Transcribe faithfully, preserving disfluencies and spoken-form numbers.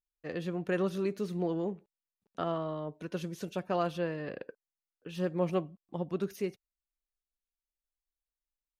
že mu predĺžili tú zmluvu, uh, pretože by som čakala, že, že možno ho budú chcieť